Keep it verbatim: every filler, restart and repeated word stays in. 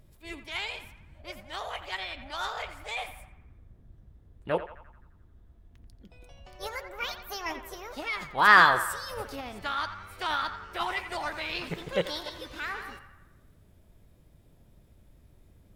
Few days? Is no one gonna acknowledge this? Nope. You look great, Zero Two. Yeah. Wow. I'll see you again. Stop, stop, don't ignore me. I think we gained a few pounds